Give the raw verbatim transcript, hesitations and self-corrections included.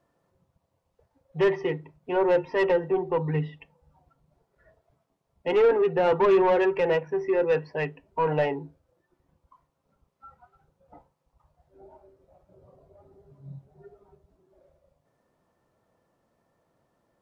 That's it. Your website has been published. Anyone with the above U R L can access your website online.